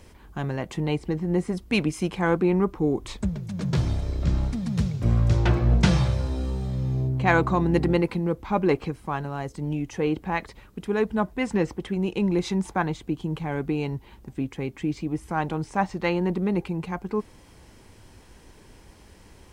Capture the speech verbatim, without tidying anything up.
I'm Electra Naismith and this is B B C Caribbean Report. CARICOM and the Dominican Republic have finalised a new trade pact which will open up business between the English and Spanish-speaking Caribbean. The free trade treaty was signed on Saturday in the Dominican capital.